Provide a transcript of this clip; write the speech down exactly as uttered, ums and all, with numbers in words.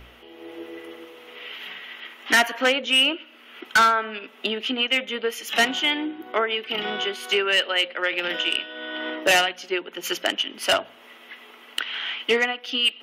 Now to play a G, um, you can either do the suspension or you can just do it like a regular G. But I like to do it with the suspension. So you're going to keep